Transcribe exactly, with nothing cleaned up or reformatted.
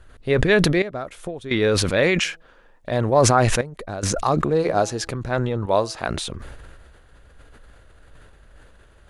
He appeared to be about forty years of age, and was, I think, as ugly as his companion was handsome.